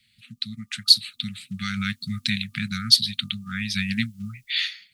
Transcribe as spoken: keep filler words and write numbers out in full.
futuro, Trunks do futuro vai lá e corta ele em pedaços e tudo mais, aí ele morre.